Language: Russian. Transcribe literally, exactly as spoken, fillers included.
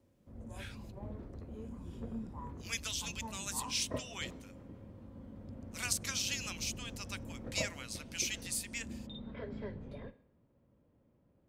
Мы должны быть на лозе. Что это? Расскажи нам, что это такое. Первое, запишите себе.